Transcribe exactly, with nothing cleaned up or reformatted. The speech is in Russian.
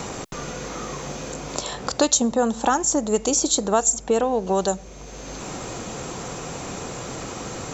кто чемпион франции две тысячи двадцать первого года